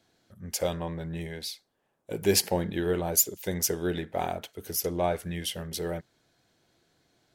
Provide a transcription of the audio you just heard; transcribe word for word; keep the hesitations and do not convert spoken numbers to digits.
and turn on the news. At this point, you realize that things are really bad because the live newsrooms are empty.